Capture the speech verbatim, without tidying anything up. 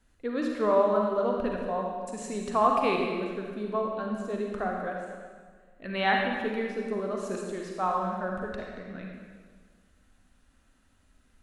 It was droll and a little pitiful to see tall Katy with her feeble, unsteady progress, and the active figures of the little sisters following her protectingly.